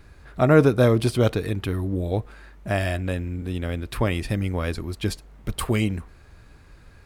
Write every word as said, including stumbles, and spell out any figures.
I know that they were just about to enter a war, and then, you know, in the twenties, Hemingway's, it was just between